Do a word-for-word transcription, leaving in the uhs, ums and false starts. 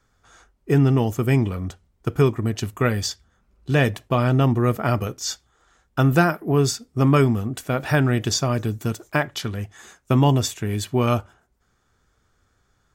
In the north of England, the Pilgrimage of Grace, led by a number of abbots. And that was the moment that Henry decided that actually the monasteries were